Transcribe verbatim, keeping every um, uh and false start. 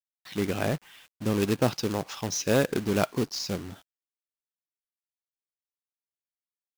Les-Gray, dans le département français de la Haute-Saône.